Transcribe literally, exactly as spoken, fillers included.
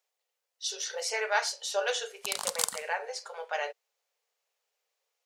Sus reservas son lo suficientemente grandes como para